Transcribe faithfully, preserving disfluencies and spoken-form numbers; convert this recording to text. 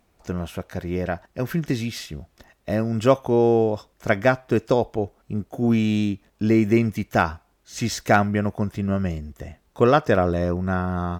nella sua carriera. È un film tesissimo, è un gioco tra gatto e topo in cui le identità si scambiano continuamente. Collateral è una